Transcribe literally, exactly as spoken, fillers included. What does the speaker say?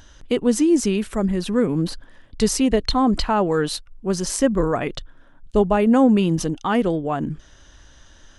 It was easy, from his rooms, to see that Tom Towers was a sybarite, though by no means an idle one.